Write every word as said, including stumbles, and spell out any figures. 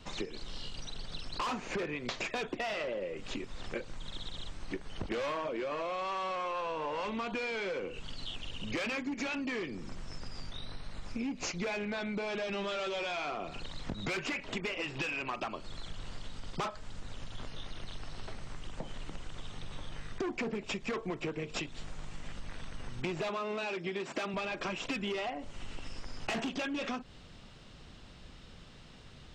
Aferin. Aferin köpek! Yo yo olmadı! Gene gücendin! Hiç gelmem böyle numaralara! Böcek gibi ezdiririm adamı! Bak! Bu köpekçik yok mu köpekçik? Bir zamanlar Gülistan bana kaçtı diye... ...erkeklenmeye kalk...